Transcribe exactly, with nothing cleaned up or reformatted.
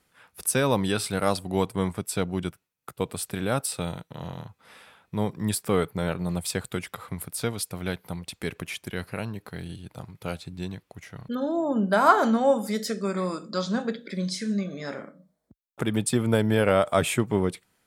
В целом, если раз в год в эм эф це будет кто-то стреляться, э, ну, не стоит, наверное, на всех точках эм эф це выставлять там теперь по четыре охранника и там тратить денег кучу. Ну, да, но я тебе говорю, должны быть превентивные меры. Примитивная мера ощупывать